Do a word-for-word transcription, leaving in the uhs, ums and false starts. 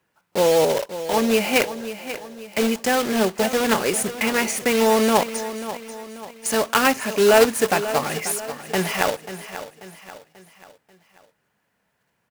or on your hip, and you don't know whether or not it's an M S thing or not. So I've had loads of advice and help.